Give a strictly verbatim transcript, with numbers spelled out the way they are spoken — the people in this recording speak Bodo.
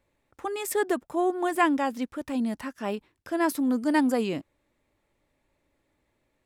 फननि सोदोबखौ मोजां गाज्रि फोथायनो थाखाय खोनासंनो गोनां जायो।